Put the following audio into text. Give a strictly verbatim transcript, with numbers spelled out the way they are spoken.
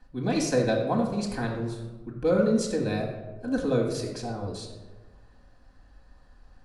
We may say that one of these candles would burn in still air a little over six hours.